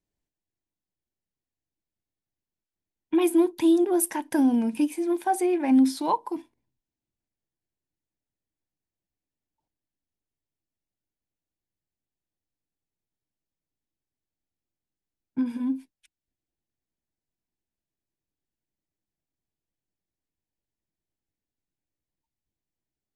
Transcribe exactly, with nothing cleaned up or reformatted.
Mas não tem duas katanas. O que que vocês vão fazer? Vai no soco? Uhum.